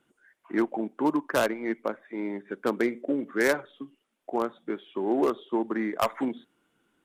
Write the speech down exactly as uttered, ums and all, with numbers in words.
Eu, com todo carinho e paciência, também converso com as pessoas sobre a função